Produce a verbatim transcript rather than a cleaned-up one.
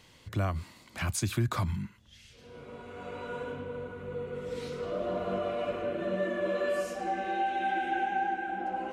Herzlich willkommen.